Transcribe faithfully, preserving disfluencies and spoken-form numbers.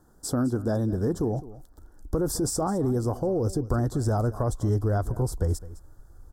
concerns of that individual, but of society as a whole as it branches out across geographical space.